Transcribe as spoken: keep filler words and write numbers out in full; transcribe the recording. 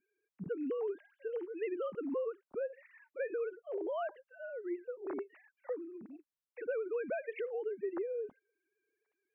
The most, uh, maybe not the most, but I noticed a lot uh, recently from, because I was going back to your older videos.